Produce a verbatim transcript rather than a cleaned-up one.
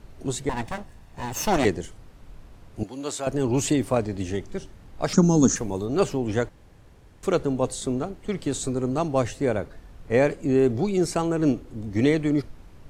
olması gereken e, Suriye'dir. Bunda zaten Rusya ifade edecektir. Aşamalı aşamalı nasıl olacak? Fırat'ın batısından, Türkiye sınırından başlayarak eğer e, bu insanların güneye dönüş